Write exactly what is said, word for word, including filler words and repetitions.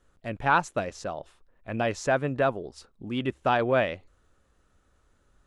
and past thyself, and thy seven devils leadeth thy way.